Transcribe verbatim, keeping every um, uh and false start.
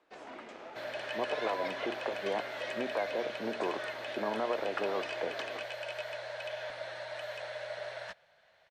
No parlaven circassià, ni tàtar, ni turc, sinó una barreja dels tres.